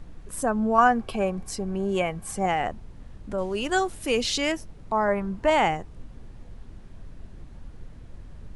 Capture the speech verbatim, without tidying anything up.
Someone came to me and said, "The little fishes are in bed."